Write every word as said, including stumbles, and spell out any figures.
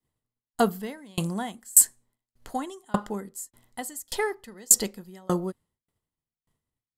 of varying lengths, pointing upwards, as is characteristic of yellow wood.